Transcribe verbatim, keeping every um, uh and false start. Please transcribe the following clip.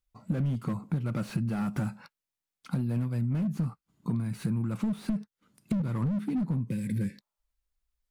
l'amico per la passeggiata. Alle nove e mezzo, come se nulla fosse, il barone infine comparve.